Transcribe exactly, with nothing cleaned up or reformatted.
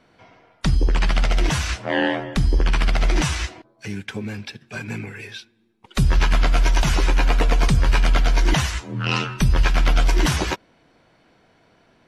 Are you tormented by memories?